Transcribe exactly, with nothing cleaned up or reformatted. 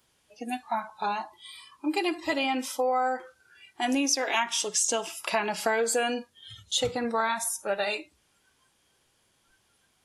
in the crock pot. I'm going to put in four, and these are actually still kind of frozen chicken breasts, but I